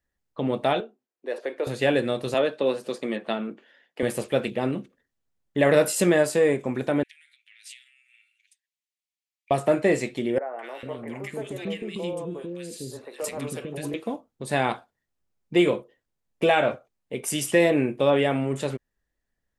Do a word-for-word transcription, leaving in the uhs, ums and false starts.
como tal, de aspectos sociales, ¿no? Tú sabes, todos estos que me están, que me estás platicando. Y la verdad sí se me hace completamente bastante desequilibrada, ¿no? Porque justo aquí en México, pues, el sector salud público, o sea, digo, claro, existen todavía muchas